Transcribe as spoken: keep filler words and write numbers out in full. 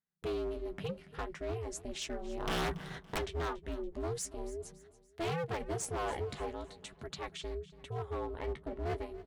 being in the pink country as they surely are, and not being blueskins, they are by this law entitled to protection, to a home and good living.